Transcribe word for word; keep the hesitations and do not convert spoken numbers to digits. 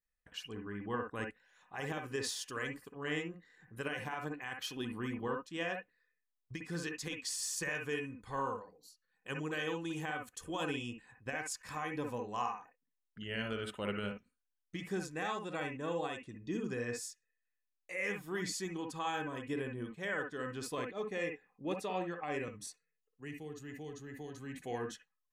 actually rework. Like, I have this strength ring that I haven't actually reworked yet because it takes seven pearls. And when I only have twenty, that's kind of a lot. Yeah, that is quite a bit. Because now that I know I can do this, every single time I get a new character, I'm just like, okay, what's all your items? Reforge, reforge, reforge, reforge.